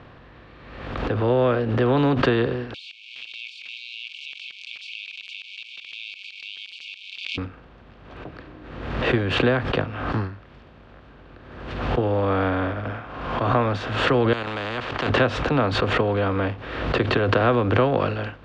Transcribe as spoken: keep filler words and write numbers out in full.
Det var, det var nog inte... husläkaren. Mm. Och, och han frågade mig efter testerna, så frågade han mig, tyckte du att det här var bra eller?